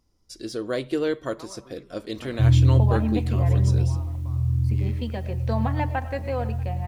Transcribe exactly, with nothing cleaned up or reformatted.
is a regular participant of international Berkeley conferences. Significa que tomas la parte teórica